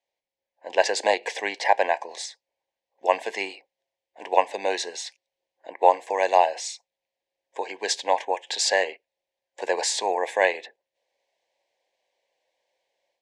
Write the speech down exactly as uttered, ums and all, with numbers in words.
And let us make three tabernacles, one for thee, and one for Moses, and one for Elias. For he wist not what to say, for they were sore afraid.